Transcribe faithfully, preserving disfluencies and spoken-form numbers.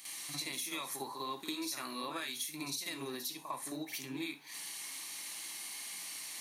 且需要符合不影响额外已确定线路的基化服务频率。